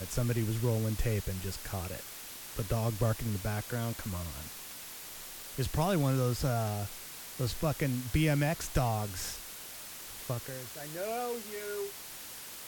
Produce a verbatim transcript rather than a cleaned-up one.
that somebody was rolling tape and just caught it. The dog barking in the background, come on. It's probably one of those uh, those fucking B M X dogs. Fuckers, I know you.